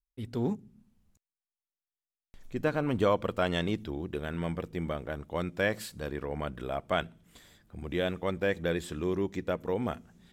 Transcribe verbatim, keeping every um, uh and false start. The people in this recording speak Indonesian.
itu? Kita akan menjawab pertanyaan itu dengan mempertimbangkan konteks dari Roma delapan, kemudian konteks dari seluruh kitab Roma,